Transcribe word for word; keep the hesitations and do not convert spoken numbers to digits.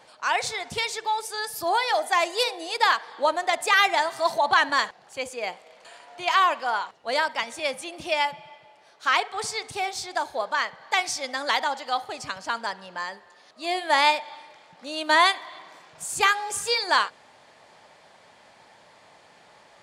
而是天狮公司所有在印尼的我们的家人和伙伴们。谢谢。第二个，我要感谢今天还不是天狮的伙伴，但是能来到这个会场上的你们，因为你们相信了